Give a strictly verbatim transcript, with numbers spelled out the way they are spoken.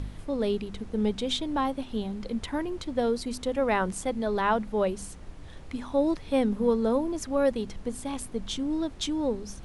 The lady took the magician by the hand, and turning to those who stood around, said in a loud voice, "Behold him who alone is worthy to possess the jewel of jewels."